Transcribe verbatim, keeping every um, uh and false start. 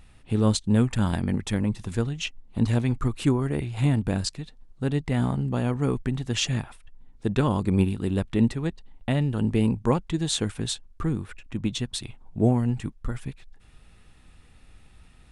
He lost no time in returning to the village, and having procured a hand-basket, let it down by a rope into the shaft. The dog immediately leapt into it, and on being brought to the surface, proved to be Gypsy, worn to perfect